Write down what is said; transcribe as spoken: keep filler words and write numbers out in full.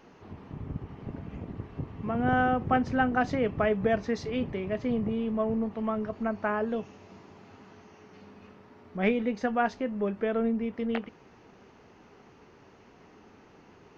Mga fans lang kasi five versus eight eh, kasi hindi marunong tumanggap ng talo. Mahilig sa basketball pero hindi tinitig